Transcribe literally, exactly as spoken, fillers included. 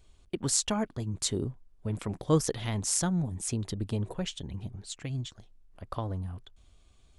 It was startling, too, when from close at hand someone seemed to begin questioning him strangely by calling out,